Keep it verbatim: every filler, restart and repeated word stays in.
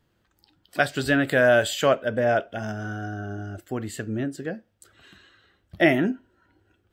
AstraZeneca shot about uh, forty-seven minutes ago. And